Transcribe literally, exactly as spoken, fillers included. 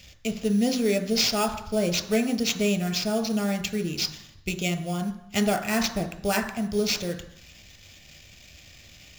If the misery of this soft place bring in disdain ourselves and our entreaties, began one, and our aspect black and blistered,